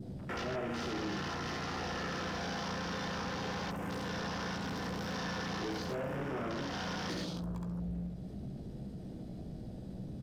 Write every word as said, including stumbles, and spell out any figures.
One, two. We're starting to run.